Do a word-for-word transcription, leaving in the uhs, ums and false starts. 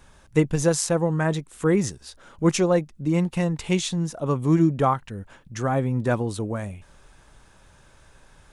They possess several magic phrases, which are like the incantations of a voodoo doctor driving devils away.